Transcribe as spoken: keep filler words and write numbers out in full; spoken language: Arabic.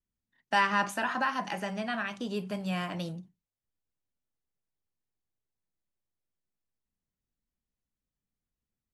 فبصراحة بقى هبقى زنانة معاكي جدا يا اماني.